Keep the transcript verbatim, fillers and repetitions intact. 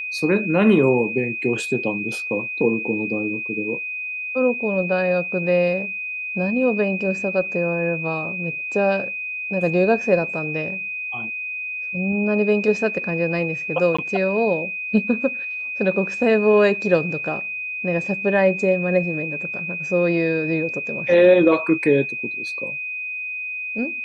それ、何を勉強してたんですか、トルコの大学では。トルコの大学で何を勉強したかと言われれば、めっちゃ、なんか留学生だったんで、はい。そんなに勉強したって感じじゃないんですけど、一応、その国際貿易論とか、なんかサプライチェーンマネジメントとか、なんかそういう授業を取ってました。経営学系ってことですか？ん